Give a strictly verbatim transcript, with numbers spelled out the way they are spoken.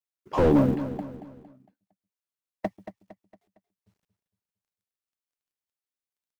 Poland.